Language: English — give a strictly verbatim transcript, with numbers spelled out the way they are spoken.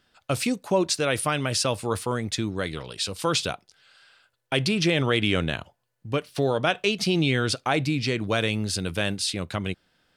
A few quotes that I find myself referring to regularly. So first up, I D J on radio now, but for about eighteen years, I D J'd weddings and events, you know, company.